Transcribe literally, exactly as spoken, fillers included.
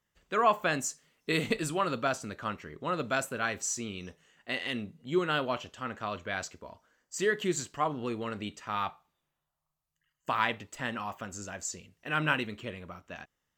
Their offense is one of the best in the country, one of the best that I've seen, and, and you and I watch a ton of college basketball. Syracuse is probably one of the top five to ten offenses I've seen, and I'm not even kidding about that.